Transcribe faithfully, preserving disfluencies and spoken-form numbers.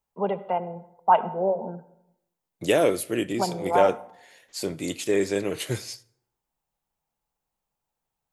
would have been quite warm. Yeah, it was pretty decent. We got some beach days in, which was